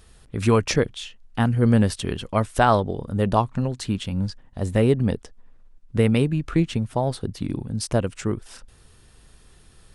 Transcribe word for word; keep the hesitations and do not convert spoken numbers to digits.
If your church and her ministers are fallible in their doctrinal teachings, as they admit, they may be preaching falsehood to you instead of truth.